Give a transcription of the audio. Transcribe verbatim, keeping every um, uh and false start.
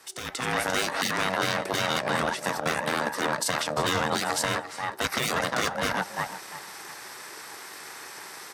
Stay tuned for the keep on playing, playing like English fifth bit during the clearance section below, and leave us in. Thank you,